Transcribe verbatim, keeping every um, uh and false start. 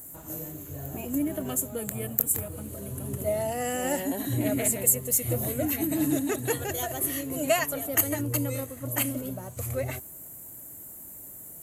Ini termasuk bagian persiapan pernikahan. Ya, ya masih ke situ-situ belum. Seperti apa sih ini? Enggak, persiapannya mungkin udah berapa persen ini? Batuk gue.